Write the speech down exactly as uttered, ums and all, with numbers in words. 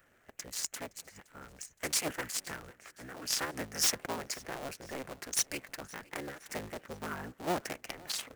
just stretched his arms, and she rushed out, and I was sadly disappointed I wasn't able to speak to her, and after a little while water came through.